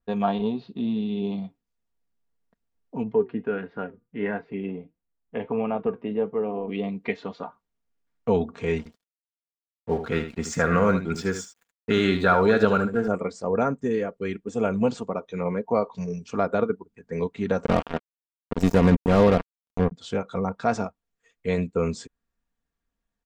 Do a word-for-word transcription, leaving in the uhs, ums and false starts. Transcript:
de maíz y un poquito de sal. Y es así, es como una tortilla, pero bien quesosa. Ok, ok, Cristiano, entonces eh, ya voy a llamar entonces al restaurante a pedir pues el almuerzo para que no me coja como mucho la tarde porque tengo que ir a trabajar precisamente ahora. Estoy acá en la casa, entonces